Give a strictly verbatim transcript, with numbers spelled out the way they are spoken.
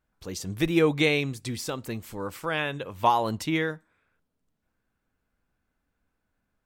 play some video games, do something for a friend, volunteer.